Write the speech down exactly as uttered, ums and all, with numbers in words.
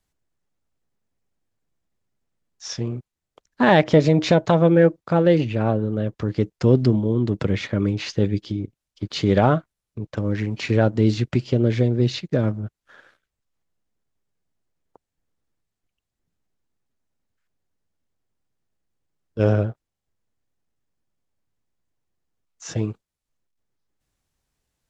sim. É que a gente já tava meio calejado, né? Porque todo mundo praticamente teve que, que tirar, então a gente já desde pequeno já investigava. Aham, sim.